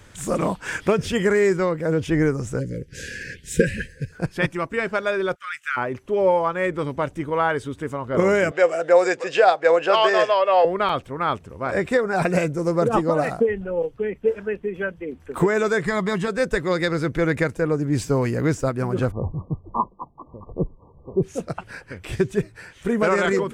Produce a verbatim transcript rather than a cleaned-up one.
No, non ci credo, non ci credo Stefano. Senti, ma prima di parlare dell'attualità, il tuo aneddoto particolare su Stefano Carosi. Eh, abbiamo, abbiamo detto già, abbiamo già no, detto. No, no, no, un altro, un altro, vai. E che è un aneddoto particolare? No, quello, quello che avete già detto. Quello del che abbiamo già detto è quello che per esempio nel cartello di Pistoia, questo l'abbiamo già fatto. che ti, prima, di arri-